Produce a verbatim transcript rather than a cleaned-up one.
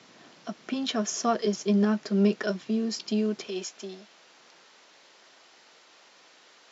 A pinch of salt is enough to make a Veal Stew tasty.